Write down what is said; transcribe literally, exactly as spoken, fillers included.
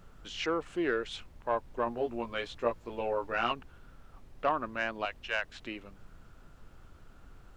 "Sure fierce," Park grumbled when they struck the lower ground. "Darn a man like Jack Stephen."